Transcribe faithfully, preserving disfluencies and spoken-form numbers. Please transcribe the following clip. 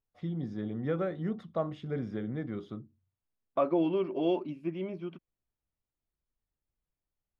film izleyelim ya da YouTube'dan bir şeyler izleyelim. Ne diyorsun? Aga olur, o izlediğimiz YouTube